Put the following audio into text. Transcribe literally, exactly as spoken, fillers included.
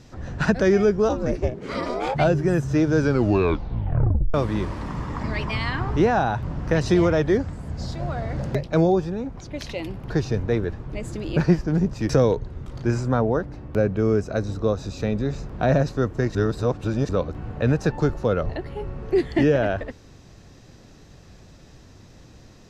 I thought you looked lovely. I was gonna see if there's any weird of you. Right now? Yeah. Can I show you what I do? Sure. And what was your name? It's Christian. Christian, David. Nice to meet you. Nice to meet you. So, this is my work. What I do is I just go up to strangers. I ask for a picture, and it's a quick photo. Okay. Yeah.